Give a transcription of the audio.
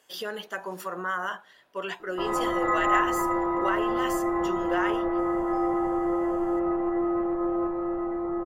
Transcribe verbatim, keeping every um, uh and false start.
región está conformada por las provincias de Huaraz, Huaylas, Yungay,